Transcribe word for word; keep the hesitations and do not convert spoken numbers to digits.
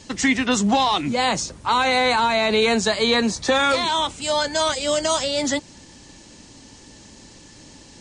treated as one. Yes, I A I N Ians are Ians too. Get off, you're not, you're not Ians and...